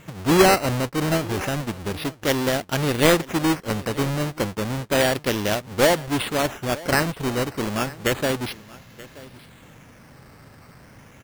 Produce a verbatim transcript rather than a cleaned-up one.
दिया अन्नपूर्णा घोषान दिग्दर्शीत केल्ल्या आनी रेड चिलीज एंटरटेनमेंट कंपनीन तयार केल्ल्या बॉब विश्वास ह्या क्रायम थ्रिलर फिल्माक देसाय दिश्टी